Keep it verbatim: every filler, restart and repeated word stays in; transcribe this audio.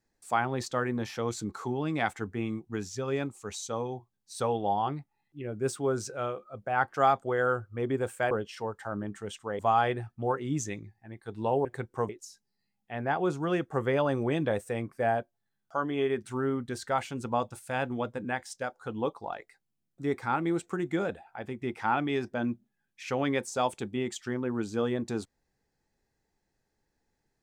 finally starting to show some cooling after being resilient for so, so long. You know, this was a, a backdrop where maybe the Fed, its short-term interest rate, provide more easing, and it could lower, it could provide. And that was really a prevailing wind, I think, that permeated through discussions about the Fed and what the next step could look like. The economy was pretty good. I think the economy has been showing itself to be extremely resilient as